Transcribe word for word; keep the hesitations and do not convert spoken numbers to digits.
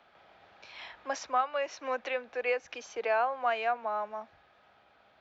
мы с мамой смотрим турецкий сериал моя мама